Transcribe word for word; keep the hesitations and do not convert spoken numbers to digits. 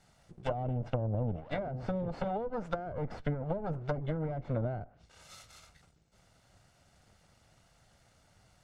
the audience for Rain. Yeah, so so what was that experience? What was the, your reaction to that?